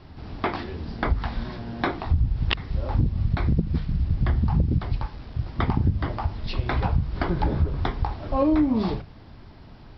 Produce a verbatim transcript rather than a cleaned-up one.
Change up. Oh!